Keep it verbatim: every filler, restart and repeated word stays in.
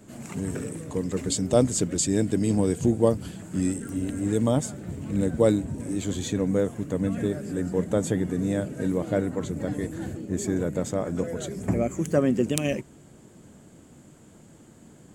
eh, con representantes, el presidente mismo de FUCBA y, y, y demás, en el cual ellos hicieron ver justamente la importancia que tenía el bajar el porcentaje ese de la tasa al dos por ciento. Justamente el tema de...